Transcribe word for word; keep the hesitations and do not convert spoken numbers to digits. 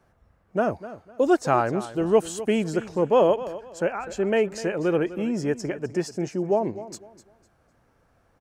No. no. Other times, the rough speeds the club up, so it actually makes it a little bit easier to get the distance you want.